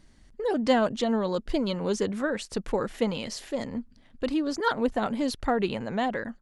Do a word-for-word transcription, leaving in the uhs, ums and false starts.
No doubt general opinion was adverse to poor Phineas Finn, but he was not without his party in the matter.